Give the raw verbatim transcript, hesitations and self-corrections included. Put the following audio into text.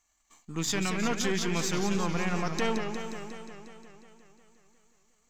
Luciano Menoche, décimo segundo, Mariano Mateo.